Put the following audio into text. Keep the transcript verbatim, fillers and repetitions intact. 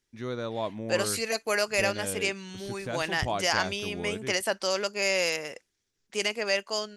Pero sí recuerdo que era una serie muy buena. Ya a mí me interesa todo lo que tiene que ver con